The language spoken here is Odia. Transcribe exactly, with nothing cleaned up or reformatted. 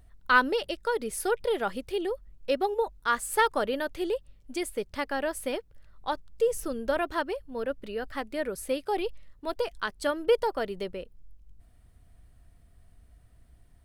ଆମେ ଏକ ରିସୋର୍ଟରେ ରହିଥିଲୁ ଏବଂ ମୁଁ ଆଶା କରିନଥିଲି ଯେ ସେଠାକାର ଶେଫ୍ ଅତି ସୁନ୍ଦର ଭାବେ ମୋର ପ୍ରିୟ ଖାଦ୍ୟ ରୋଷେଇ କରି ମୋତେ ଆଚମ୍ବିତ କରିଦେବେ।